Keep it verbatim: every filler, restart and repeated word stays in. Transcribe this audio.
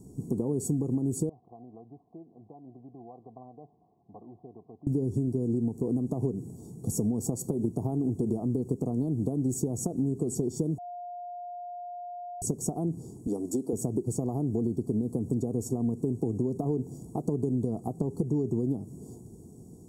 Pegawai sumber manusia kerana logistik dan individu warga Bangladesh berusia dua puluh tiga hingga lima puluh enam tahun. Kesemua suspek ditahan untuk diambil keterangan dan disiasat mengikut seksyen seksaan yang jika sabit kesalahan boleh dikenakan penjara selama tempoh dua tahun atau denda atau kedua-duanya.